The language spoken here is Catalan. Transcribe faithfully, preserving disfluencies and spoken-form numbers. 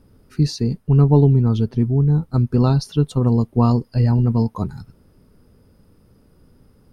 Edifici una voluminosa tribuna amb pilastres sobre la qual hi ha una balconada.